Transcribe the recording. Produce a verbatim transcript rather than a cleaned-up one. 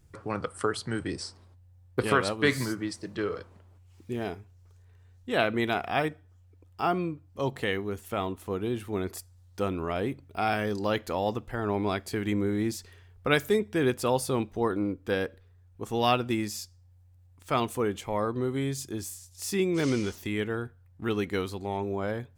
one of the first movies, the yeah, first big was... movies to do it. Yeah, yeah. I mean, I, I I'm okay with found footage when it's done right. I liked all the Paranormal Activity movies, but I think that it's also important that with a lot of these found footage horror movies, is seeing them in the theater really goes a long way.